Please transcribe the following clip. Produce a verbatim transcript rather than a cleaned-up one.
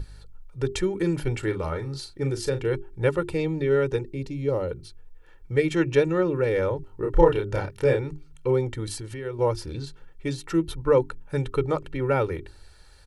The two infantry lines in the center never came nearer than eighty yards. Major General Reille reported that then, owing to severe losses, his troops broke and could not be rallied.